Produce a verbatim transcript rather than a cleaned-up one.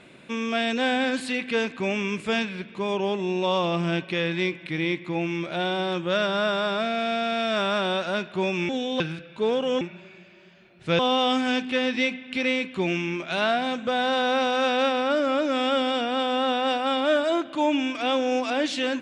مناسككم فاذكروا الله كذكركم آباءكم فاذكروا الله كذكركم آباءكم أو أشد